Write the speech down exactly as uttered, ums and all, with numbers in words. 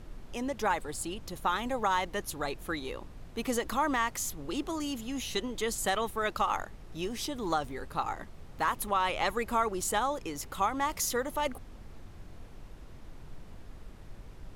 in the driver's seat to find a ride that's right for you. Because at CarMax, we believe you shouldn't just settle for a car. You should love your car. That's why every car we sell is CarMax certified.